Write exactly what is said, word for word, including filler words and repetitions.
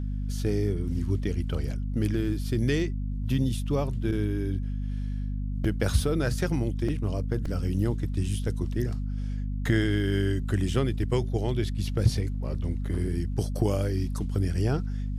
c'est au niveau territorial. Mais le, c'est né d'une histoire de, de personnes assez remontées. Je me rappelle de la Réunion qui était juste à côté, là, que, que les gens n'étaient pas au courant de ce qui se passait, quoi. Donc, euh, et pourquoi, ils ne comprenaient rien.